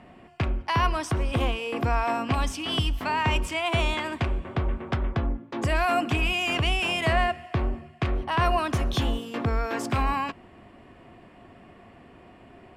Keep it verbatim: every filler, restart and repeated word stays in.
I must behave, I must keep fighting. Don't give it up. I want to keep us going.